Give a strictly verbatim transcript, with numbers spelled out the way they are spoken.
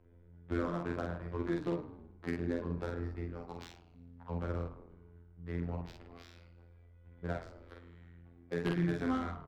Pero a pesar de todo esto, quería contarles de locos, comprados, de monstruos. Gracias. Este fin de semana